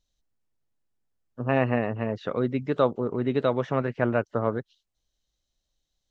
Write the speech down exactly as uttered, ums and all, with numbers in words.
হ্যাঁ হ্যাঁ হ্যাঁ, স- ওই দিক দিয়ে তো অব- ওই ওই দিকে তো অবশ্যই আমাদের খেয়াল রাখতে হবে।